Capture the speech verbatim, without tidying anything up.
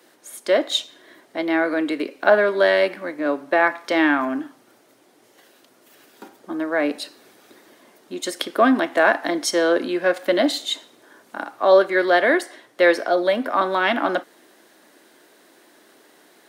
stitch. And now we're going to do the other leg. We're going to go back down on the right. You just keep going like that until you have finished uh, all of your letters. There's a link online on the